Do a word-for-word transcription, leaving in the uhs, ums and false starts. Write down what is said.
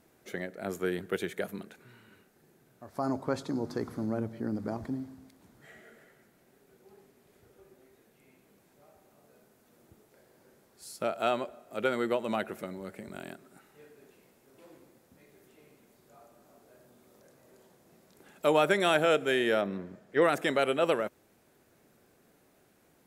it as the British government. Our final question we'll take from right up here in the balcony. So, um, I don't think we've got the microphone working there yet. Oh, I think I heard the, um, you're asking about another referendum.